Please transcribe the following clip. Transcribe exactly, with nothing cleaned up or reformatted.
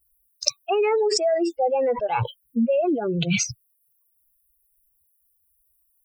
en el Museo de Historia Natural de Londres.